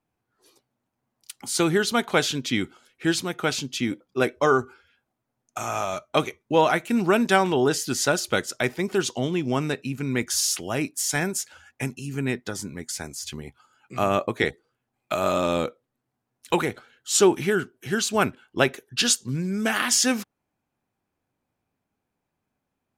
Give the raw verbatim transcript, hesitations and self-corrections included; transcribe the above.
So here's my question to you. Here's my question to you. Like, or, uh, okay, well, I can run down the list of suspects. I think there's only one that even makes slight sense, and even it doesn't make sense to me. Mm-hmm. Uh, okay. Uh, okay. So here, here's one, like just massive